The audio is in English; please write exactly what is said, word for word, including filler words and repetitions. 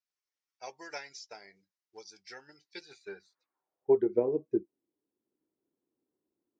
Albert Einstein was a German physicist who developed the